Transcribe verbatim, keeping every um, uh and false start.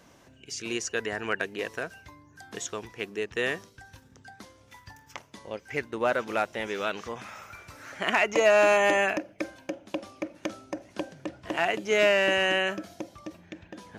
इसलिए इसका ध्यान भटक गया था। तो इसको हम फेंक देते हैं और फिर दोबारा बुलाते हैं विवान को। आजा आजा।